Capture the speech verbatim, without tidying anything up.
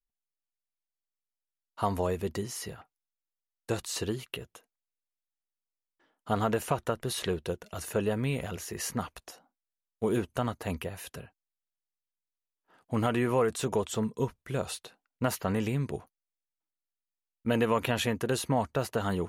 Han var i Vedisia, dödsriket. Han hade fattat beslutet att följa med Elsie snabbt och utan att tänka efter. Hon hade ju varit så gott som upplöst, nästan i limbo. Men det var kanske inte det smartaste han gjort